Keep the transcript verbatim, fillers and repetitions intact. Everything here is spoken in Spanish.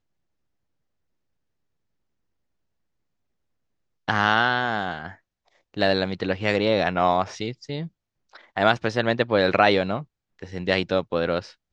Ah, la de la mitología griega, no, sí, sí. Además, especialmente por el rayo, ¿no? Te sentías ahí todo poderoso.